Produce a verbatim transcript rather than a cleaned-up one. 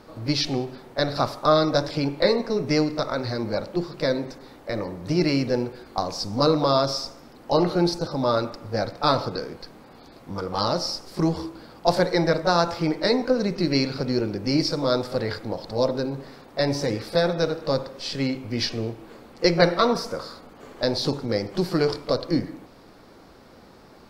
Vishnu, en gaf aan dat geen enkel deeuwte aan hem werd toegekend en om die reden als Malmaas, ongunstige maand, werd aangeduid. Malmaas vroeg of er inderdaad geen enkel ritueel gedurende deze maand verricht mocht worden en zei verder tot Sri Vishnu: ik ben angstig en zoek mijn toevlucht tot u.